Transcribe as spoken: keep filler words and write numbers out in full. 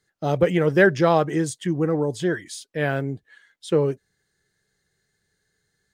Uh, but, you know, their job is to win a World Series. And so